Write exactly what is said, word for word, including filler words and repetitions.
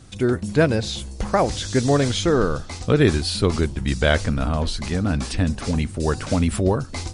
Mister Dennis Prout. Good morning, sir. But it is so good to be back in the house again on ten twenty-four twenty-four.